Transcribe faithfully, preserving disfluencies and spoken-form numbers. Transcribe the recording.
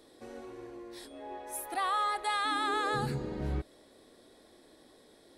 Strada